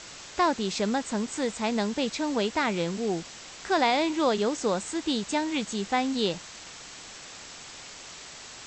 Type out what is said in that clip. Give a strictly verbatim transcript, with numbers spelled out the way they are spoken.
到底什么层次才能被称为大人物？克莱恩若有所思地将日记翻页。